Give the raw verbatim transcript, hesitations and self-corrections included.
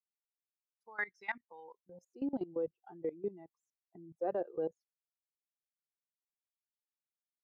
For example, the C language under Unix and Zeta Lisp